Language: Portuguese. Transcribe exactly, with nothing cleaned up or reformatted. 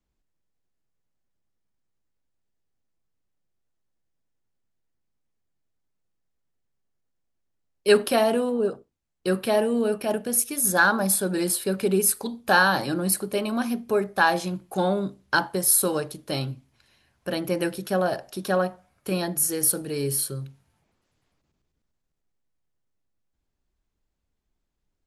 Eu quero, eu, eu quero, eu quero pesquisar mais sobre isso, porque eu queria escutar. Eu não escutei nenhuma reportagem com a pessoa que tem, para entender o que que ela, o que que ela tem a dizer sobre isso.